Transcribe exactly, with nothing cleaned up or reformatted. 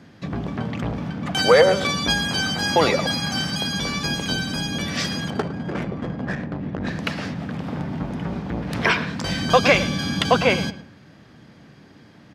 Where's Julio? Okay, okay.